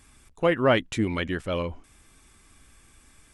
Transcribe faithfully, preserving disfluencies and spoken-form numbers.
Quite right, too, my dear fellow.